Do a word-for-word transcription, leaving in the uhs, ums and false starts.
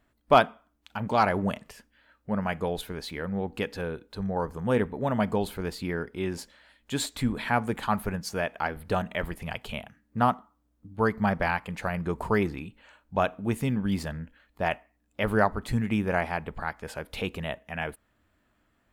But I'm glad I went. One of my goals for this year, and we'll get to, to more of them later, but one of my goals for this year is just to have the confidence that I've done everything I can. Not break my back and try and go crazy, but within reason that every opportunity that I had to practice, I've taken it, and I've